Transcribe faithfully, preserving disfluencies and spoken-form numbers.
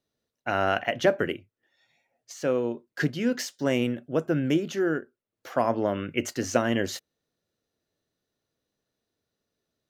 uh, at Jeopardy. So could you explain what the major problem its designers